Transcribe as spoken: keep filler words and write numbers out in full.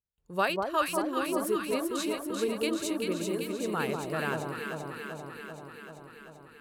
White ہاؤسن ووٚن زِ تِم چھِ وُنکٮ۪ن چہِ بلہِ ہٕنٛز حمایت کران۔